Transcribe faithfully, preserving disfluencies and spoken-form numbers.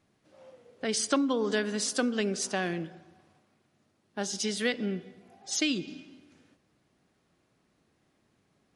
They stumbled over the stumbling stone, as it is written, "See."